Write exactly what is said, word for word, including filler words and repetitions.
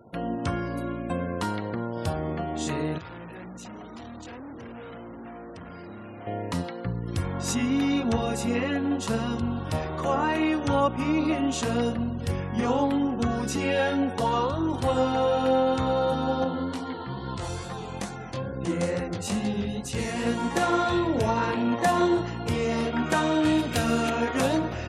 惜我虔诚，快我平生，永不见黄昏。点起千灯万灯，点灯的人